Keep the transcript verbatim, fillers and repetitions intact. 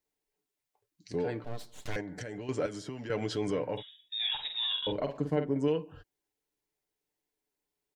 So, kein groß. Kein, kein groß, also schon, wir haben uns schon so oft auch abgefuckt und so.